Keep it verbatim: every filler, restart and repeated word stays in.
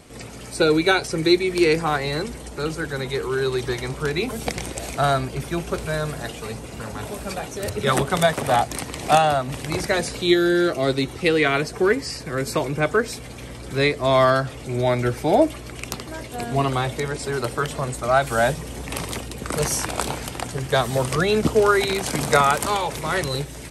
So we got some baby vieja in. Those are gonna get really big and pretty. Um, if you'll put them, actually, never mind. We'll come back to it. Yeah, we'll come back to that. Um, these guys here are the Paleatus cories, or salt and peppers. They are wonderful. One of my favorites. They were the first ones that I bred. Let's see. We've got more green cories. We've got, oh, finally,